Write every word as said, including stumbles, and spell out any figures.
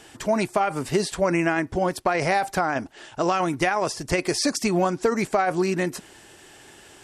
twenty-five of his twenty-nine points by halftime, allowing Dallas to take a sixty-one thirty-five lead into